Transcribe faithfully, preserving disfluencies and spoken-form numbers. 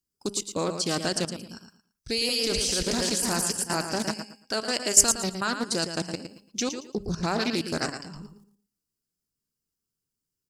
कुछ और ज्यादा जमेगा। प्रेम जब श्रद्धा के साथ आता है तब वह ऐसा मेहमान हो जाता है जो उपहार लेकर आता हो।